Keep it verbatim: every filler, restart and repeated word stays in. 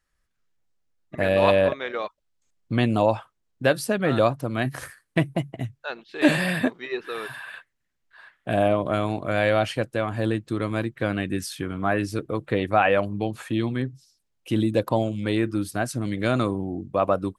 Menor ou melhor? Menor. Deve ser Ah, melhor também. ah, não sei. Não vi essa outra. É, um- é um- é, eu acho que até uma releitura americana aí desse filme, mas ok, vai, é um bom filme que lida com medos, né? Se eu não me engano, o Babadook